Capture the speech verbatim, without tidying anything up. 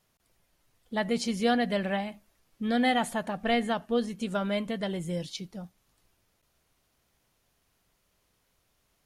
La decisione del re non era stata presa positivamente dall'esercito.